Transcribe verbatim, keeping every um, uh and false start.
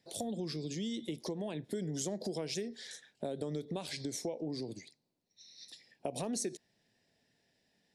prendre aujourd'hui et comment elle peut nous encourager dans notre marche de foi aujourd'hui. Abraham, c'est